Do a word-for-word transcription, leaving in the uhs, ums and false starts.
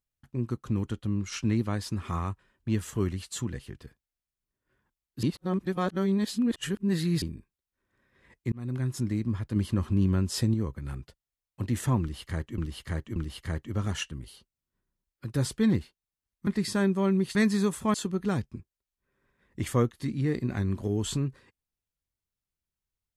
geknotetem, schneeweißen Haar mir fröhlich zulächelte. In meinem ganzen Leben hatte mich noch niemand Senior genannt, und die Formlichkeit, Ümmlichkeit, Ümmlichkeit überraschte mich. »Das bin ich. Freundlich sein wollen, mich, wenn Sie so freuen, zu begleiten.« Ich folgte ihr in einen großen,